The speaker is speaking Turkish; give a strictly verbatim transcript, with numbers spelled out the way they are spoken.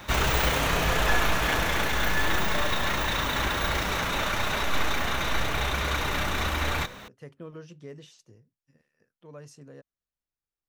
Teknoloji gelişti. Dolayısıyla